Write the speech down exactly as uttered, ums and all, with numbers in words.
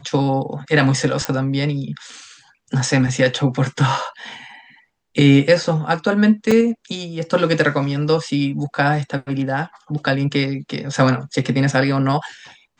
era muy celosa también y no sé, me hacía show por todo. Eh, eso, actualmente, y esto es lo que te recomiendo si buscas estabilidad, busca alguien que, que, o sea, bueno, si es que tienes a alguien o no,